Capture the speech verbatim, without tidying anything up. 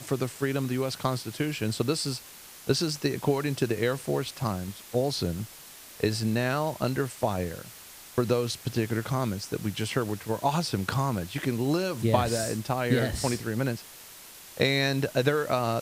for the freedom of the U S Constitution. So this is, this is the, according to the Air Force Times, Olson is now under fire for those particular comments that we just heard, which were awesome comments. You can live yes. by that entire yes. twenty-three minutes. And they're, uh,